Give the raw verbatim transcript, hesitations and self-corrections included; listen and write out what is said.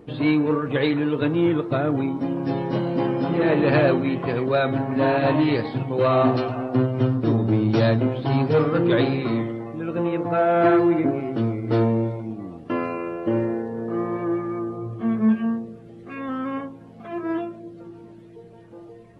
امشي وارجعي للغني القوي يا الهاوي تهوى من لاليه سطوى دوبي يا نفسي وارجعي للغني القوي.